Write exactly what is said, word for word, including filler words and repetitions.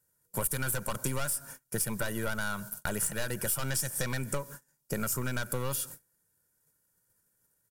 cuestiones deportivas que siempre ayudan a, a aligerar y que son ese cemento que nos unen a todos